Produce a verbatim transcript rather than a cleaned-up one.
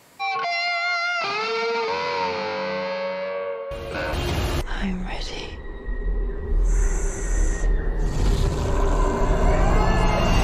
I'm ready.